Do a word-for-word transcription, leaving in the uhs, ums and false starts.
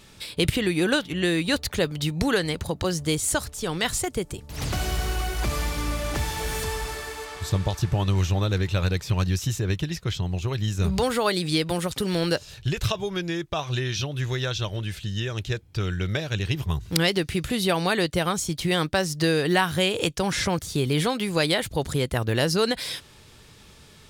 Et puis le, yolo, le Yacht Club du Boulonnais propose des sorties en mer cet été. Nous sommes partis pour un nouveau journal avec la rédaction Radio six et avec Élise Cochin. Bonjour Élise. Bonjour Olivier, bonjour tout le monde. Les travaux menés par les gens du voyage à Rond-du-Fliers inquiètent le maire et les riverains. Ouais, depuis plusieurs mois, le terrain situé impasse de l'Arrêt est en chantier. Les gens du voyage, propriétaires de la zone,